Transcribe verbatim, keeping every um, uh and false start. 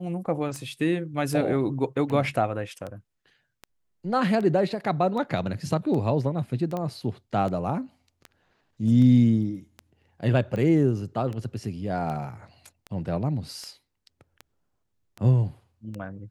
nunca vou assistir, mas eu, Ó, eu, go- eu gostava da história. na realidade, de acabar não acaba, né? Você sabe que o House lá na frente ele dá uma surtada lá e aí vai preso e tal, começa a perseguir a. O nome dela lá, moço? Oh, Não lembro.